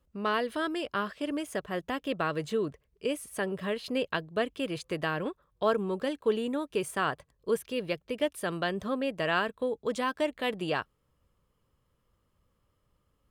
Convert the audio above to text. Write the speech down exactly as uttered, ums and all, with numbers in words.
मालवा में आख़िर में सफलता के बावजूद, इस संघर्ष ने अकबर के रिश्तेदारों और मुगल कुलीनों के साथ उसके व्यक्तिगत संबंधों में दरार को उजागर कर दिया।